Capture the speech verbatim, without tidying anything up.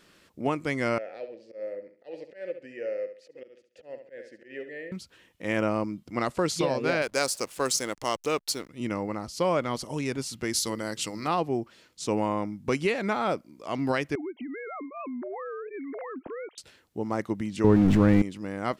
One thing, uh, I was um, I was a fan of the uh, some of the Tom Clancy video games, and um, when I first saw yeah, that, yeah. that's the first thing that popped up to you know when I saw it, and I was like, oh yeah, this is based on an actual novel. So um, but yeah, nah, I'm right there with you, man. I'm, I'm more and more impressed with Michael B. Jordan's range, man. I've